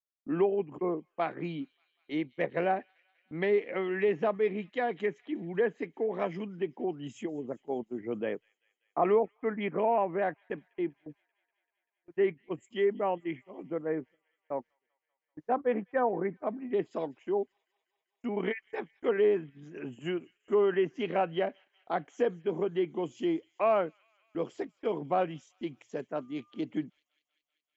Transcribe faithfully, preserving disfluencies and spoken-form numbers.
Londres, Paris et Berlin. Mais euh, les Américains, qu'est-ce qu'ils voulaient? C'est qu'on rajoute des conditions aux accords de Genève. Alors que l'Iran avait accepté de négocier, mais en échange de la sanctions. Les Américains ont rétabli les sanctions sous réserve que les, que les Iraniens acceptent de renégocier, un, leur secteur balistique, c'est-à-dire qui est une